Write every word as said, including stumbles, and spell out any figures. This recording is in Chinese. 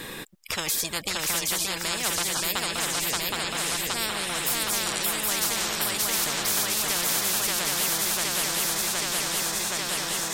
可惜的地方就是没有办法，没有办法，没有办法。那我自己因为是因为是因为的。